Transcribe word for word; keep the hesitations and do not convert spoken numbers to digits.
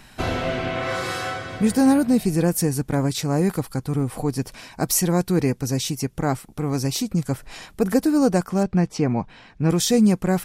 Международная федерация за права человека, в которую входит Обсерватория по защите прав правозащитников, подготовила доклад на тему «Нарушение прав